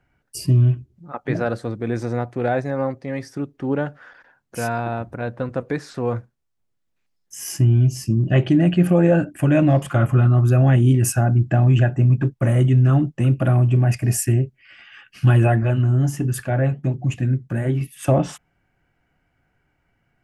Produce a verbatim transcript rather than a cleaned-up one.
sim. Apesar das suas belezas naturais, né, ela não tem uma estrutura para para tanta pessoa. Sim, sim. É que nem aqui em Floria- Florianópolis, cara. Florianópolis é uma ilha, sabe? Então, e já tem muito prédio, não tem para onde mais crescer. Mas a ganância dos caras estão construindo prédio só